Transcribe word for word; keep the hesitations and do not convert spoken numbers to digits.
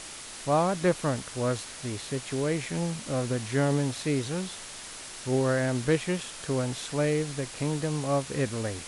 Far different was the situation of the German Caesars, who were ambitious to enslave the kingdom of Italy.